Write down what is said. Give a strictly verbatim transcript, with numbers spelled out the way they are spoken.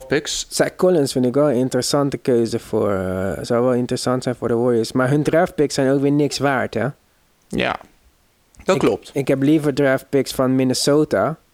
picks. Zach Collins vind ik wel een interessante keuze voor... Uh, zou wel interessant zijn voor de Warriors. Maar hun draft picks zijn ook weer niks waard, hè? Ja, dat ik, klopt. Ik heb liever draft picks van Minnesota...